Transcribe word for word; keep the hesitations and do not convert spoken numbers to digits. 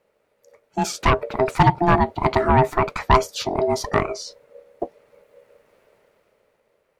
He stopped, and Philip nodded at the horrified question in his eyes.